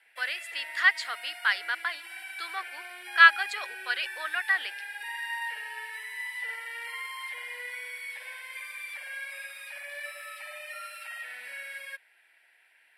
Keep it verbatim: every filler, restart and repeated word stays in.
ପରେ ସିଧା ଛବି ପାଇବା ପାଇଁ ତୁମକୁ କାଗଜ ଉପରେ ଓଲଟା ଲେଖି